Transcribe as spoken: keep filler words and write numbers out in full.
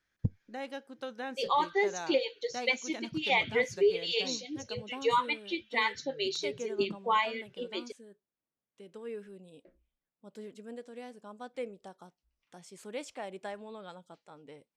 大学とダンスって The 言った authors ら claim to 大学じゃなく specifically てもダン address スだけやりたい。 variations なんかも due う to ダンス geometric で生きて transformations け in れ the ばかもわかんない acquired けど、ダン images. スってどういうふうに、まあ、と自分でとりあえず頑張ってみたかったし、それしかやりたいものがなかったんで、